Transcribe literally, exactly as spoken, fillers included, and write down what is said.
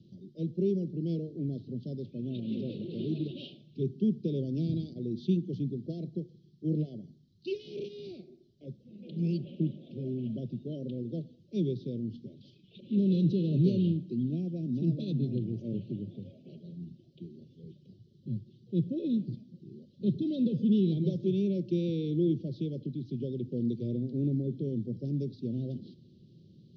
El primo, el primero, una stronzata spagnola terribile, che tutte le mañane alle cinque, cinque e quarto urlava «Tierra!» e tutto il batticuore, e invece era un scherzo. Non c'era niente, nada, nada. Simpatico questo. E poi, e come andò a finire? Andò a finire che lui faceva tutti questi giochi di fondo, che erano uno molto importante che si chiamava